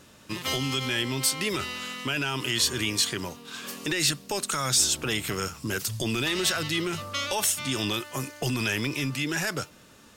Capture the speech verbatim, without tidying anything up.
Ondernemend Diemen. Mijn naam is Rien Schimmel. In deze podcast spreken we met ondernemers uit Diemen of die onder, een onderneming in Diemen hebben.